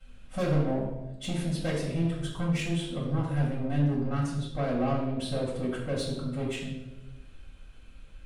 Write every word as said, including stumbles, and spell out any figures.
Furthermore, Chief Inspector Heat was conscious of not having mended matters by allowing himself to express a conviction.